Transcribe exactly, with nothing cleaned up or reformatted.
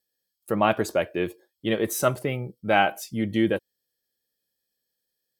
from my perspective, you know, it's something that you do that